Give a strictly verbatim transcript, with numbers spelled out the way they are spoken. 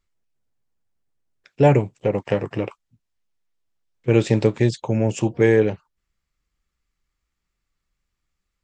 Claro, claro, claro, claro. Pero siento que es como súper,